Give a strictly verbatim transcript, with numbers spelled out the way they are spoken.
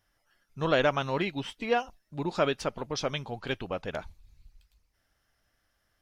Nola eraman hori guztia burujabetza proposamen konkretu batera.